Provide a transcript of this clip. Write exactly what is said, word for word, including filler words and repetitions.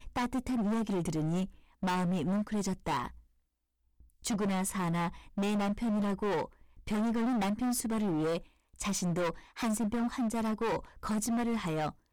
따뜻한 이야기를 들으니 마음이 뭉클해졌다. 죽으나 사나 내 남편이라고 병이 걸린 남편 수발을 위해 자신도 한센병 환자라고 거짓말을 하여